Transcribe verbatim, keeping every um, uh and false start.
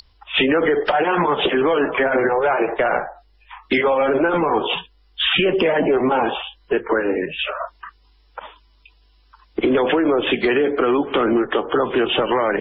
sino que paramos el golpe a Grogarca y gobernamos siete años más después de eso. Y no fuimos, si querés, producto de nuestros propios errores.